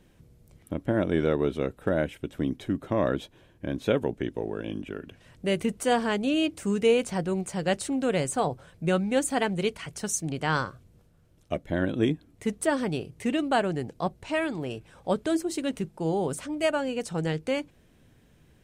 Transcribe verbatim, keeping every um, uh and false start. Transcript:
Apparently there was a crash between two cars and several people were injured. 네, 듣자 하니 두 대의 자동차가 충돌해서 몇몇 사람들이 다쳤습니다. Apparently? 듣자 하니, 들은 바로는 apparently, 어떤 소식을 듣고 상대방에게 전할 때